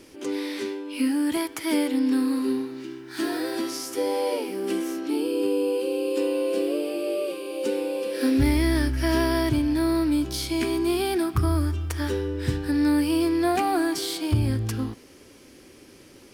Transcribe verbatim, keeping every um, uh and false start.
揺れてるの Stay with me 雨上がりの道に残ったあの日の足跡